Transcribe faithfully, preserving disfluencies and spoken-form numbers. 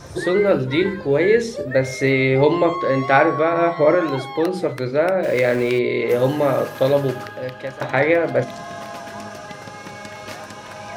وصلنا لديل كويس، بس هم انت عارف بقى حوار السبونسرز ده، يعني هم طلبوا كذا حاجة بس